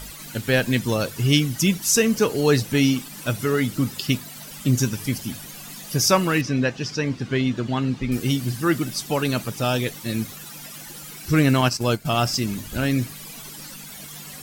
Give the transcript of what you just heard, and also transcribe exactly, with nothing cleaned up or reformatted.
about Nibbler, he did seem to always be a very good kick into the fifty. For some reason, that just seemed to be the one thing. He was very good at spotting up a target and putting a nice low pass in. I mean,